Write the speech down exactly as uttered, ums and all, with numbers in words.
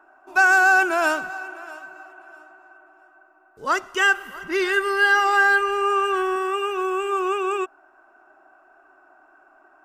وكفر